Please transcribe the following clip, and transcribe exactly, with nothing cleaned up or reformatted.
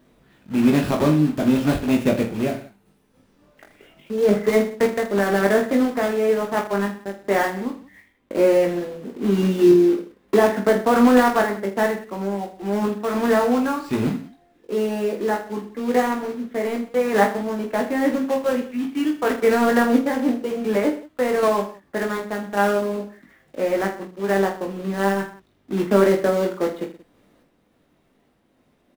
Vivir en Japón también es una experiencia peculiar. Sí, es espectacular. La verdad es que nunca había ido a Japón hasta este año. Eh, y la super fórmula, para empezar, es como, como un Fórmula uno. Sí. Eh, la cultura muy diferente, la comunicación es un poco difícil porque no habla mucha gente inglés, pero, pero me ha encantado eh, la cultura, la comida y sobre todo el coche.